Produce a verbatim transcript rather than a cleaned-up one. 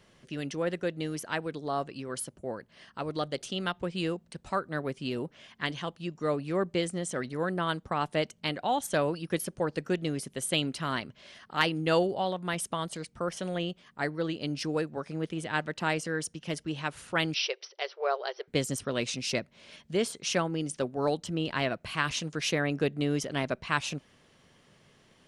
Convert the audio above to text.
If you enjoy the good news, I would love your support. I would love to team up with you, to partner with you, and help you grow your business or your nonprofit. And also, you could support the good news at the same time. I know all of my sponsors personally. I really enjoy working with these advertisers because we have friendships as well as a business relationship. This show means the world to me. I have a passion for sharing good news, and I have a passion